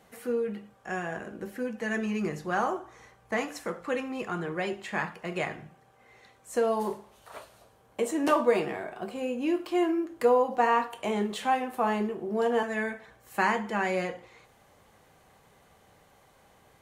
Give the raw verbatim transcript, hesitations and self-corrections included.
food, uh, the food that I'm eating as well. Thanks for putting me on the right track again. So it's a no-brainer, okay? You can go back and try and find one other fad diet